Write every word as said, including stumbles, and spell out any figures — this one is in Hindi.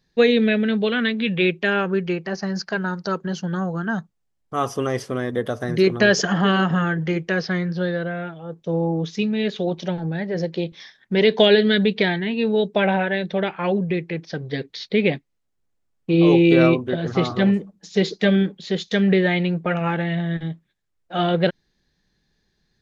वही मैंने बोला ना कि डेटा, अभी डेटा साइंस का नाम तो आपने सुना होगा ना। हाँ सुना ही सुना है, डेटा साइंस सुना डेटा, है। हाँ हाँ, डेटा साइंस वगैरह तो उसी में सोच रहा हूँ मैं। जैसे कि मेरे कॉलेज में भी क्या है ना कि वो पढ़ा रहे हैं थोड़ा आउटडेटेड सब्जेक्ट्स, ठीक है, ओके, कि आउटडेटेड, हाँ हाँ। सिस्टम सिस्टम सिस्टम डिजाइनिंग पढ़ा रहे हैं।